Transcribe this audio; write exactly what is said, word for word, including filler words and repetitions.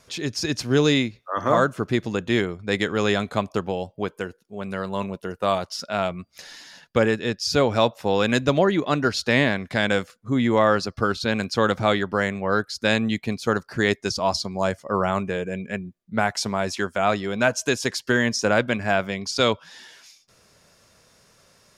It's it's really uh-huh. hard for people to do. They get really uncomfortable with their when they're alone with their thoughts. Um, but it, it's so helpful. And it, the more you understand kind of who you are as a person and sort of how your brain works, then you can sort of create this awesome life around it and, and maximize your value. And that's this experience that I've been having. So